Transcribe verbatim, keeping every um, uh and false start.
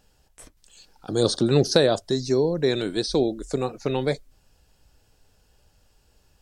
Ja, men jag skulle nog säga att det gör det nu. Vi såg för, no- för någon vecka